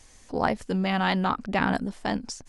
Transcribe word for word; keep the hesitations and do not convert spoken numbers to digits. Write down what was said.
Life the man I knocked down at the fence.